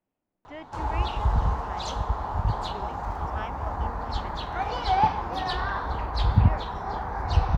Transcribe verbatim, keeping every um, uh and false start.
The duration of time, time for English education, years.